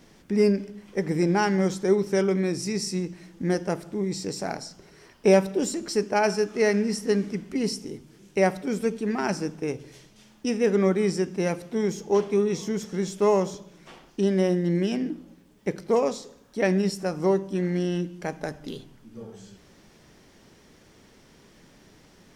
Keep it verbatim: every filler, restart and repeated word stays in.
πλην εκ δυνάμεως Θεού θέλουμε ζήσει με ταυτού εις εσάς. Εαυτούς εξετάζετε αν είστε εν τη πίστη, εαυτούς δοκιμάζετε, ή δεν γνωρίζετε αυτούς ότι ο Ιησούς Χριστός είναι εν ημίν, εκτός και αν είστε δόκιμοι κατά τι.